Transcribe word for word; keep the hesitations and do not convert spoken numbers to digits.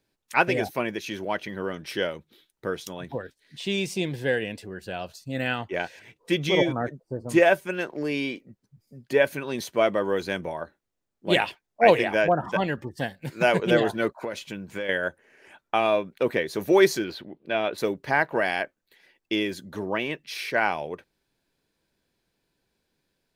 I think yeah. it's funny that she's watching her own show. Personally, of course, she seems very into herself. You know. Yeah. Did you definitely, definitely inspired by Roseanne Barr? Like, yeah. Oh yeah. One hundred percent. That there yeah. was no question there. Uh, okay, so voices. Uh, so Pack Rat is Grant Schaud.